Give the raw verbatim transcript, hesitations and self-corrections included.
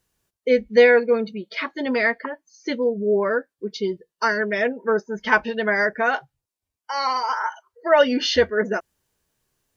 It, they're going to be Captain America Civil War, which is Iron Man versus Captain America. Uh, for all you shippers out